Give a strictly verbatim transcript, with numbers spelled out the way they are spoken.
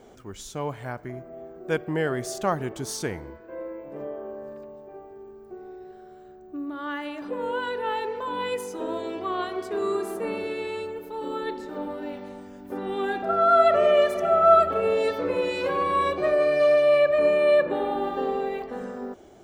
were so happy that Mary started to sing. My heart and my soul want to sing for joy, for God is to give me a baby boy.